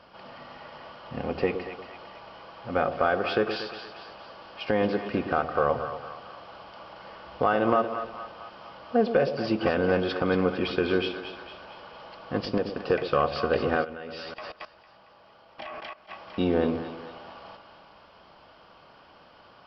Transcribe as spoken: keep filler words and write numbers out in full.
And we'll take about five or six strands of peacock herl, line them up as best as you can, and then just come in with your scissors and snip the tips off so that you have a nice, even